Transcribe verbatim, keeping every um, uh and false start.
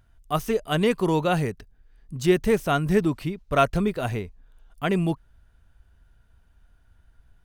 असे अनेक रोग आहेत जेथे सांधेदुखी प्राथमिक आहे आणि मुख्य